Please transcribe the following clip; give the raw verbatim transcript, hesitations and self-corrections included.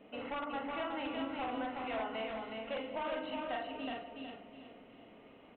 informazione e informazione che poi cittadini